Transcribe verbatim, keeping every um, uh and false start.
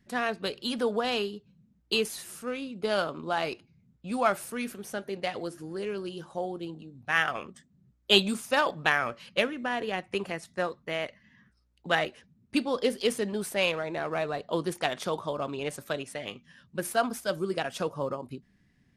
times, but either way, it's freedom. Like, you are free from something that was literally holding you bound. And you felt bound. Everybody, I think, has felt that, like, people, it's, it's a new saying right now, right? Like, oh, this got a chokehold on me, and it's a funny saying. But some stuff really got a chokehold on people.